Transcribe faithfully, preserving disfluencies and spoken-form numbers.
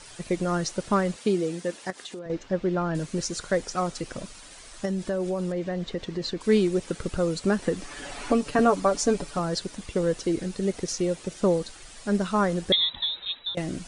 recognised the fine feeling that actuates every line of Missus Craik's article, and though one may venture to disagree with the proposed method, one cannot but sympathise with the purity and delicacy of the thought, and the high nobility of the game.